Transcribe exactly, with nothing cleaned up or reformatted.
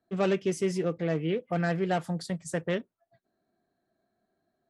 une valeur qui est saisie au clavier, on a vu la fonction qui s'appelle